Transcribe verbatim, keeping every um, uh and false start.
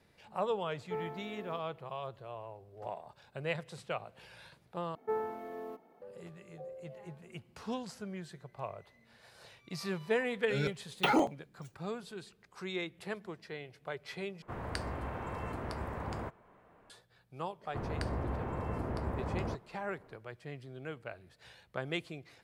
Otherwise, you do dee da da da wah, and they have to start. Uh, it, it, it, it, it pulls the music apart. It's a very, very interesting thing that composers create tempo change by changing, not by changing the tempo. They change the character by changing the note values, by making